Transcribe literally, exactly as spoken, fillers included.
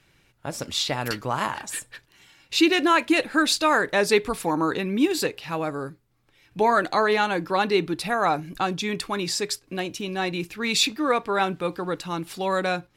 That's some shattered glass. She did not get her start as a performer in music, however. Born Ariana Grande Butera on June twenty-sixth, nineteen ninety-three, she grew up around Boca Raton, Florida.